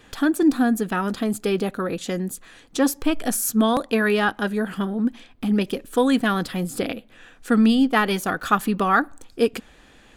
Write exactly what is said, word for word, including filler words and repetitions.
tons and tons of Valentine's Day decorations. Just pick a small area of your home and make it fully Valentine's Day. For me, that is our coffee bar. It